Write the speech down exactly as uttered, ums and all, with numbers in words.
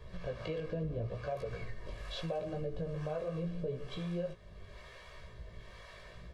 tanteraka miavakavaka somary nanatrany maro nefa ity